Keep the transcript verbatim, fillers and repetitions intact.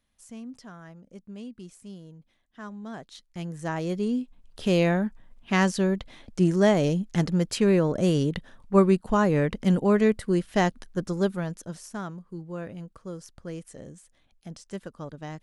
Same time, it may be seen how much anxiety, care, hazard, delay, and material aid were required in order to effect the deliverance of some who were in close places and difficult of access.